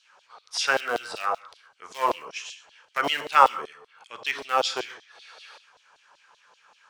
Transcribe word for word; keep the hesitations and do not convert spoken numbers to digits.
cenę za wolność. Pamiętamy o tych naszych